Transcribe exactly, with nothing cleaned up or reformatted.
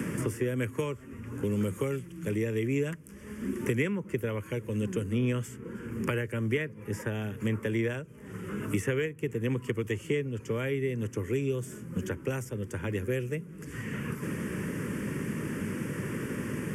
sociedad mejor, con una mejor calidad de vida. Tenemos que trabajar con nuestros niños para cambiar esa mentalidad y saber que tenemos que proteger nuestro aire, nuestros ríos, nuestras plazas, nuestras áreas verdes.